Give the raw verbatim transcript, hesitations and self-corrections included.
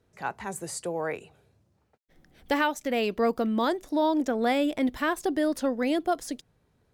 Cup has the story. The House today broke a month-long delay and passed a bill to ramp up security.